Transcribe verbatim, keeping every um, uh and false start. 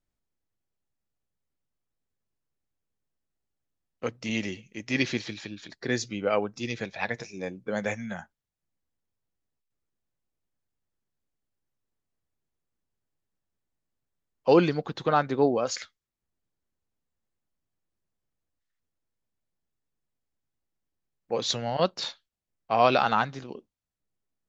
اديلي اديلي في في في, في الكريسبي بقى، واديني في في الحاجات اللي اللي مدهنها. قول لي، ممكن تكون عندي جوه اصلا. بقسماط. اه لا، انا عندي الب-